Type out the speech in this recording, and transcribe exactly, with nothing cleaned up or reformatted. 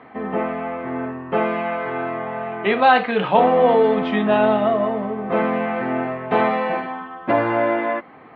If I could hold you now,